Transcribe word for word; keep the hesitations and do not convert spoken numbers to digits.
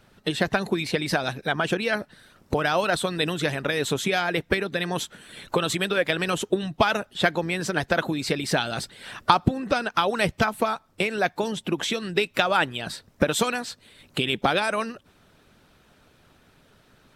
ya están judicializadas. La mayoría por ahora son denuncias en redes sociales, pero tenemos conocimiento de que al menos un par ya comienzan a estar judicializadas. Apuntan a una estafa en la construcción de cabañas. Personas que le pagaron